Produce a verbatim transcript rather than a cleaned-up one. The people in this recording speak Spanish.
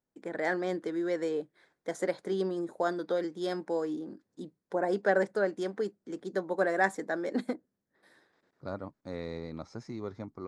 que realmente vive de, de hacer streaming, jugando todo el tiempo y, y por ahí perdés todo el tiempo y le quita un poco la gracia también. Claro, eh, no sé si, por ejemplo,